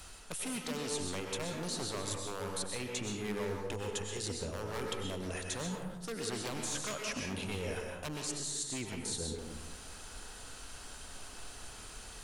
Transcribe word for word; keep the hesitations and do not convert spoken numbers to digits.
A few days later, Missus Osborne's eighteen-year-old daughter Isabel wrote in a letter, "There is a young Scotchman here, a Mister Stevenson.